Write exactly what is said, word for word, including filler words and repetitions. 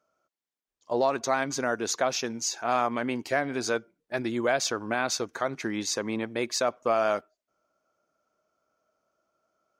a lot of times in our discussions, um, I mean, Canada's a, and the U S are massive countries. I mean, it makes up uh,